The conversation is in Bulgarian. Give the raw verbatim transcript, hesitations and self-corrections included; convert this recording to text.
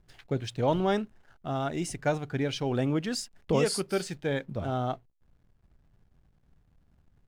което ще е онлайн а, и се казва Career Show Languages. Тоест, и ако търсите да. а,